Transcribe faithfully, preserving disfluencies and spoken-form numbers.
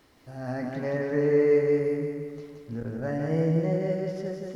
Éclairer le vain